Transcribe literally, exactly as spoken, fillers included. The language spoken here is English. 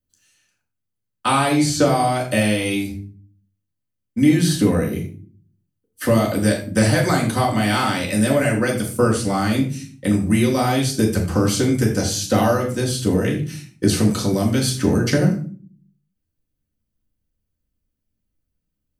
I saw a news story from that the headline caught my eye, and then when I read the first line and realized that the person, that the star of this story is from Columbus, Georgia.